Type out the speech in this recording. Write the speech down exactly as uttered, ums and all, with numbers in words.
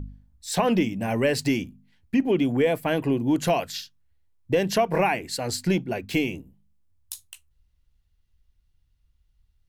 Sunday na rest day. People dey wear fine clothes go church, then chop rice and sleep like king.